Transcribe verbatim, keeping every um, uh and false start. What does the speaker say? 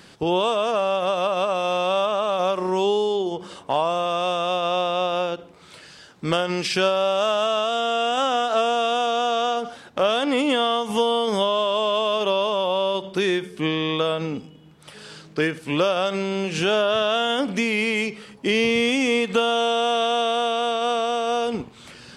والروعات. من شاء أن يظهر طفلا طفلا جديدا